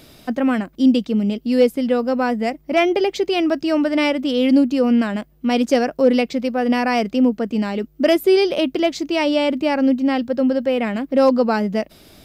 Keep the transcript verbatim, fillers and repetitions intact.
മാത്രമാണ് ഇന്ത്യക്ക് മുന്നിൽ. യു എസിൽ രോഗബാധിതർ രണ്ട് ലക്ഷത്തി എൺപത്തി ഒമ്പതിനായിരത്തി എഴുന്നൂറ്റി ഒന്നാണ്. മരിച്ചവർ ഒരു ലക്ഷത്തി പതിനാറായിരത്തി മുപ്പത്തിനാലും. ബ്രസീലിൽ എട്ട് ലക്ഷത്തി അയ്യായിരത്തി അറുന്നൂറ്റി നാൽപ്പത്തി ഒമ്പത് പേരാണ് രോഗബാധിതർ.